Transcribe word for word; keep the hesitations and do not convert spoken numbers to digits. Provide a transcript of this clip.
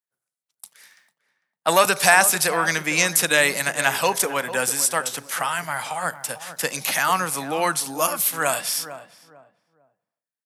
I love the passage that we're going to be in today, and, and I hope that what it does is it starts to prime our heart to, to encounter the Lord's love for us.